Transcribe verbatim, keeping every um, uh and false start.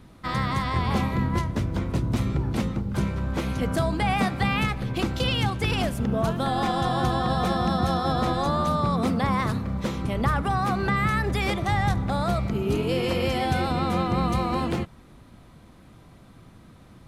He told me that he killed his mother. Now, and I reminded her of him.